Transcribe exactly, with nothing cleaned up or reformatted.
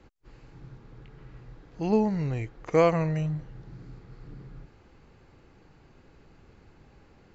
лунный камень